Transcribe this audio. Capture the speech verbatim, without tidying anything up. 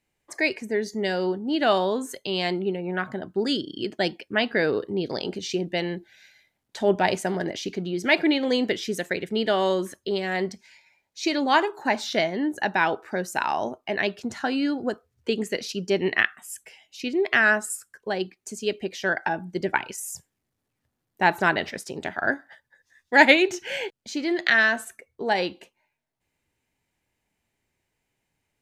It's great because there's no needles and, you know, you're not going to bleed, like micro needling, because she had been told by someone that she could use micro needling, but she's afraid of needles. And she had a lot of questions about ProCell. And I can tell you what things that she didn't ask. She didn't ask like to see a picture of the device. That's not interesting to her, right? She didn't ask like,